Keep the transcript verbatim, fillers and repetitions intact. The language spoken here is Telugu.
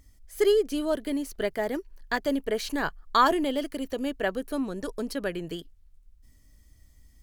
శ్రీ జిఓర్గనిస్ ప్రకారం, అతని ప్రశ్న ఆరు నెలల క్రితమే ప్రభుత్వం ముందు ఉంచబడింది.